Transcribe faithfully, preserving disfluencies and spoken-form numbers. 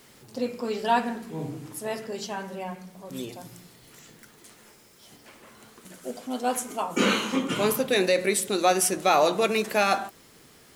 Tripković Dragan, Cvetković Andrija, odsutan. Ukupno dvadeset dva. Konstatujem da je prisutno dvadeset dva odbornika.